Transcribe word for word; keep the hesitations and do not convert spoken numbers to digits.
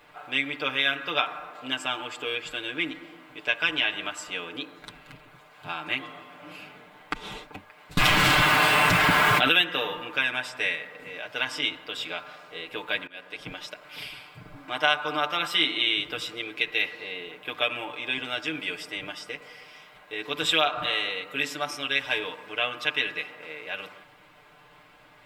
恵みと平安とが皆さんお一人お一人の上に豊かにありますように。アーメン。アドベントを迎えまして、新しい年が教会にもやってきました。またこの新しい年に向けて教会もいろいろな準備をしていまして、今年はクリスマスの礼拝をブラウンチャペルでやる